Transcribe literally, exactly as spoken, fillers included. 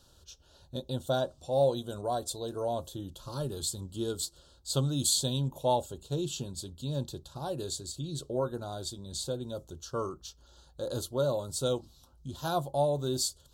In fact, Paul even writes later on to Titus and gives some of these same qualifications again to Titus as he's organizing and setting up the church as well. And so you have all this